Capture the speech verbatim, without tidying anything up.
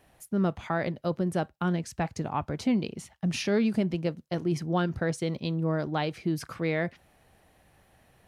them apart and opens up unexpected opportunities. I'm sure you can think of at least one person in your life whose career